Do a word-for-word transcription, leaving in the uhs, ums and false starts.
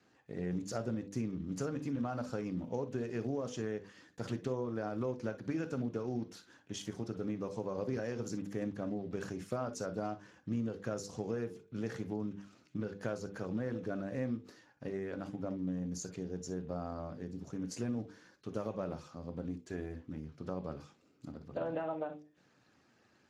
מצעד המתים, מצעד המתים למען החיים, עוד אירוע שתכליתו להעלות, להגביר את המודעות לשפיכות הדמים ברחוב הערבי. הערב זה מתקיים כאמור בחיפה, צעדה ממרכז חורב לכיוון מרכז הכרמל, גן האם. אנחנו גם נסקר את זה בדיווחים אצלנו. תודה רבה לך, הרבנית מאיר. תודה רבה לך על הדברים. תודה רבה.